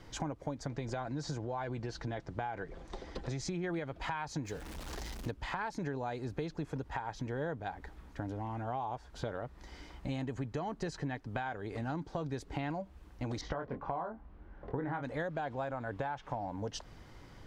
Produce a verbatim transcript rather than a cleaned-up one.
Just want to point some things out, and this is why we disconnect the battery. As you see here, we have a passenger. And the passenger light is basically for the passenger airbag. Turns it on or off, et cetera. And if we don't disconnect the battery and unplug this panel and we start the car, we're going to have an airbag light on our dash column, which